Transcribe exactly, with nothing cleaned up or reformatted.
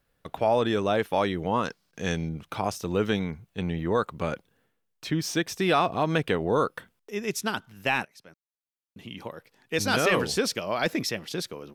a quality of life all you want and cost of living in New York, but two hundred sixty dollars, I'll, I'll make it work. It, it's not that expensive in New York. It's not no. San Francisco. I think San Francisco is